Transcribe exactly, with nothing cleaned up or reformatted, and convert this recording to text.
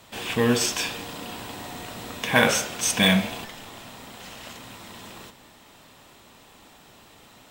First test stand.